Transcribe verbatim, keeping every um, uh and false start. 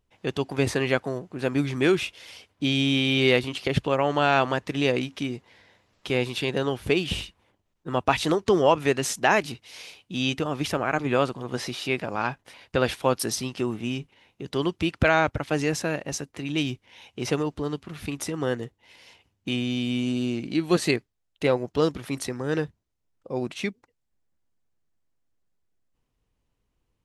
Eu tô conversando já com, com os amigos meus e a gente quer explorar uma, uma trilha aí que, que a gente ainda não fez, numa parte não tão óbvia da cidade, e tem uma vista maravilhosa quando você chega lá, pelas fotos assim que eu vi. Eu tô no pique pra, pra fazer essa, essa trilha aí. Esse é o meu plano pro fim de semana. E, e você, tem algum plano pro fim de semana? Algo do tipo?